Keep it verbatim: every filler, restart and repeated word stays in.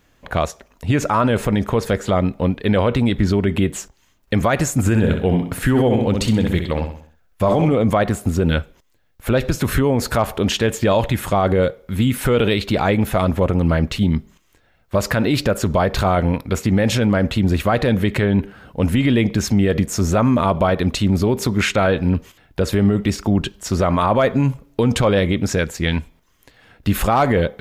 Podcast. Hier ist Arne von den Kurswechslern und in der heutigen Episode geht es im weitesten Sinne um Führung und Teamentwicklung. Warum nur im weitesten Sinne? Vielleicht bist du Führungskraft und stellst dir auch die Frage, wie fördere ich die Eigenverantwortung in meinem Team? Was kann ich dazu beitragen, dass die Menschen in meinem Team sich weiterentwickeln und wie gelingt es mir, die Zusammenarbeit im Team so zu gestalten, dass wir möglichst gut zusammenarbeiten und tolle Ergebnisse erzielen? Die Frage,